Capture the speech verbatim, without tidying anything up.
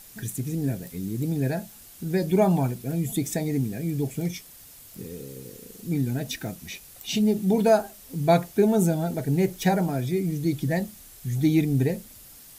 kırk sekiz milyarda elli yedi milyara ve duran varlıklarına yüz seksen yedi milyara, yüz doksan üç e, milyona çıkartmış. Şimdi burada baktığımız zaman bakın net kar marjı yüzde ikiden yüzde yirmi bire